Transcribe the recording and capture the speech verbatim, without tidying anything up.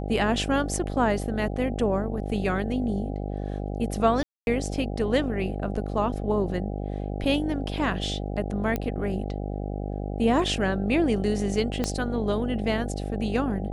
The ashram supplies them at their door with the yarn they need. Its volunteers take delivery of the cloth woven, paying them cash at the market rate. The ashram merely loses interest on the loan advanced for the yarn,